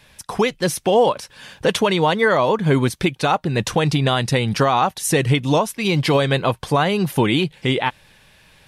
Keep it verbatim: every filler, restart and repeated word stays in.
quit the sport. The twenty-one-year-old, who was picked up in the twenty nineteen draft, said he'd lost the enjoyment of playing footy. He